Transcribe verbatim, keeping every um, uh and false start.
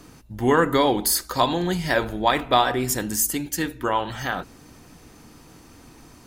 Boer goats commonly have white bodies and distinctive brown heads.